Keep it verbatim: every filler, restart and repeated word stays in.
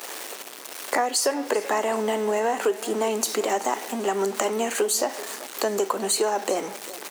Carson prepara una nueva rutina inspirada en la montaña rusa donde conoció a Ben.